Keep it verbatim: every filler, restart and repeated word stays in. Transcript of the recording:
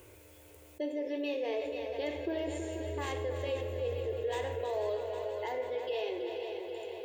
在这个面前 ，get please start the face with the blood ball at the game.